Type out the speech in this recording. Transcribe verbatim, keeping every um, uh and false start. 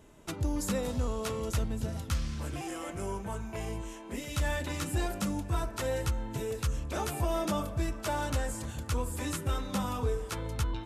To say no, so me say money or no money, me I deserve to party. Yeah. No form of bitterness, go fist on my way.